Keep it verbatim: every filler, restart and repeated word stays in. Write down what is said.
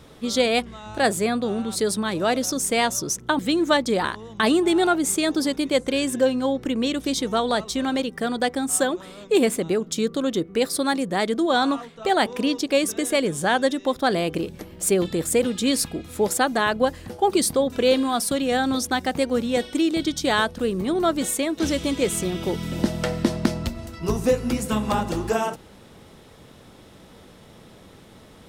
R G E, trazendo um dos seus maiores sucessos, a Vem Vadiar. Ainda em mil novecentos e oitenta e três, ganhou o primeiro Festival Latino-Americano da Canção e recebeu o título de Personalidade do Ano pela crítica especializada de Porto Alegre. Seu terceiro disco, Força d'Água, conquistou o prêmio Açorianos na categoria Trilha de Teatro em mil novecentos e oitenta e cinco. No verniz da madrugada.